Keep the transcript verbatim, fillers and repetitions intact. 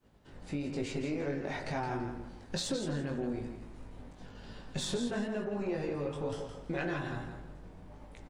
في تشريع الأحكام السنة النبوية. السنة النبوية أيها الأخوة معناها